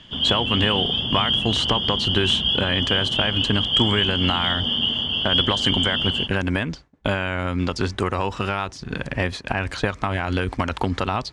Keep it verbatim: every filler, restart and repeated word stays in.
Zelf een heel waardevolle stap dat ze dus uh, in twintig vijfentwintig toe willen naar uh, de belasting op werkelijk rendement. Uh, dat is door de Hoge Raad uh, heeft eigenlijk gezegd, nou ja, leuk, maar dat komt te laat.